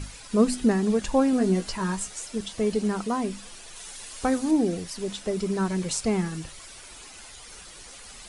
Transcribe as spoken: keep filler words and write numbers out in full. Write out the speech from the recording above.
Most men were toiling at tasks which they did not like, by rules which they did not understand.